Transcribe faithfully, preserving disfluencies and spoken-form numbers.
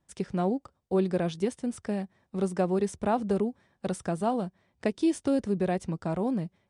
наук Ольга Рождественская в разговоре с правда точка ру рассказала, какие стоит выбирать макароны